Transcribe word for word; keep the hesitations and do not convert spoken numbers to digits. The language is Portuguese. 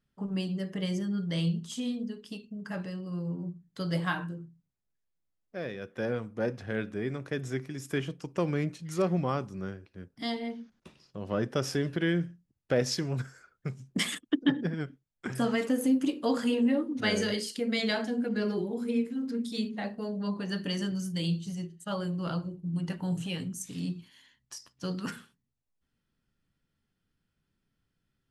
comida presa no dente do que com o cabelo todo errado. É, e até Bad Hair Day não quer dizer que ele esteja totalmente desarrumado, né? Ele É, só vai estar sempre péssimo. só vai estar sempre horrível, mas eu É, acho que é melhor ter um cabelo horrível do que estar com alguma coisa presa nos dentes e falando algo com muita confiança e t- todo